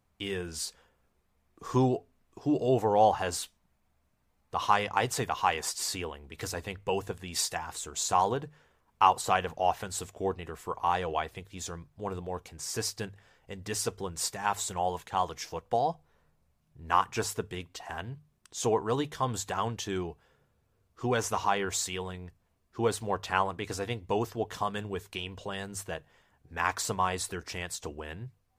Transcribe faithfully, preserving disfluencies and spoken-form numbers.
is who who overall has the high, I'd say the highest ceiling, because I think both of these staffs are solid. Outside of offensive coordinator for Iowa, I think these are one of the more consistent and disciplined staffs in all of college football, not just the Big Ten. So it really comes down to who has the higher ceiling, who has more talent, because I think both will come in with game plans that maximize their chance to win.